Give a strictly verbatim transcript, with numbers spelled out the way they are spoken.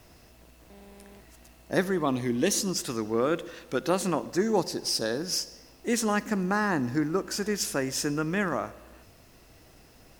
Everyone who listens to the word but does not do what it says is like a man who looks at his face in the mirror.